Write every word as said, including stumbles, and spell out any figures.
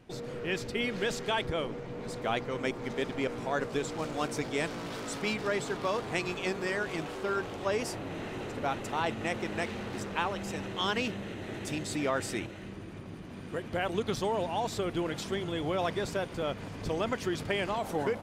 is Team Miss Geico. Miss Geico making a bid to be a part of this one once again. Speed Racer boat hanging in there in third place. Just about tied neck and neck is Alex and Ani, Team C R C. Great battle. Lucas Oil also doing extremely well. I guess that uh, telemetry is paying off for him. Good.